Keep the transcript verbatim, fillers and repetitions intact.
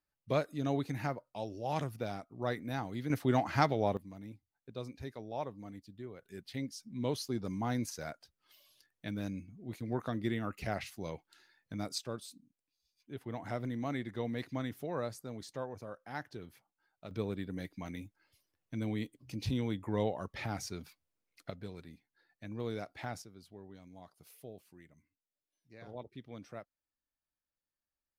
But, you know, we can have a lot of that right now. Even if we don't have a lot of money, it doesn't take a lot of money to do it. It takes mostly the mindset. And then we can work on getting our cash flow. And that starts, if we don't have any money to go make money for us, then we start with our active ability to make money. And then we continually grow our passive ability. And really that passive is where we unlock the full freedom. Yeah. But a lot of people entrap